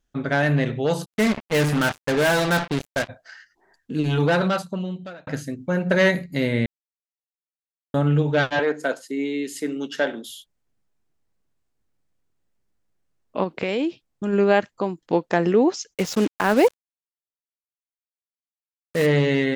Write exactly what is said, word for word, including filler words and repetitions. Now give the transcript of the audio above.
encontrar en el bosque. Es más, te voy a dar una pista. El lugar más común para que se encuentre eh, son lugares así sin mucha luz. Ok, un lugar con poca luz. ¿Es un ave? Eh,